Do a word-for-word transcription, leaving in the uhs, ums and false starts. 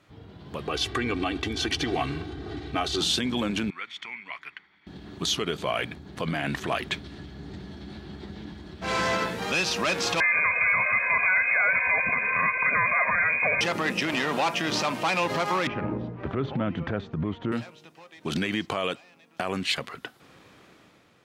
But by spring of nineteen sixty-one, NASA's single-engine Redstone rocket was certified for manned flight. This Redstone... Shepard Junior watches some final preparations. The first man to test the booster was Navy pilot Alan Shepard.